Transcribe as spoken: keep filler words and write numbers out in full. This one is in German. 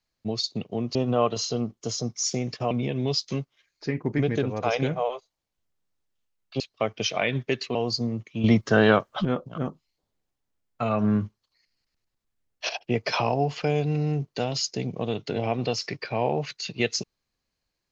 mussten und genau, das sind, das sind zehntausend mussten zehn mit Kubikmeter dem war das, Tiny gell? House ist praktisch ein Bit tausend Liter, ja. Ja, ja. ja. Ähm, wir kaufen das Ding oder wir haben das gekauft. Jetzt